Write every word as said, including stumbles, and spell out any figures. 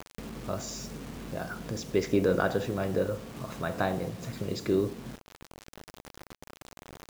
cause yeah that's basically the largest reminder of my time in secondary school